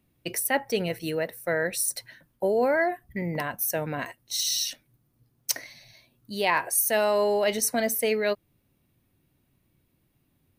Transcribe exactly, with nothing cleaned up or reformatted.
accepting of you at first or not so much. Yeah, so I just want to say real